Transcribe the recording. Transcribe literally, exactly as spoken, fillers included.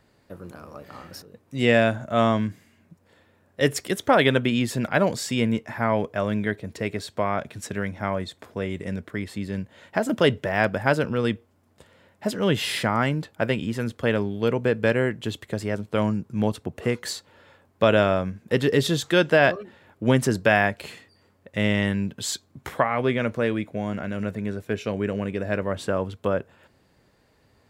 Never know, like honestly. Yeah, um, it's it's probably gonna be Eason. I don't see any how Ehlinger can take a spot considering how he's played in the preseason. Hasn't played bad, but hasn't really hasn't really shined. I think Eason's played a little bit better just because he hasn't thrown multiple picks. But um, it, it's just good that Wentz is back and probably gonna play week one. I know nothing is official. We don't want to get ahead of ourselves, but